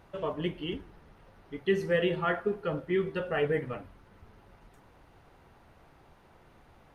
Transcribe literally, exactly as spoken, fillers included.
public key, it is very hard to compute the private one.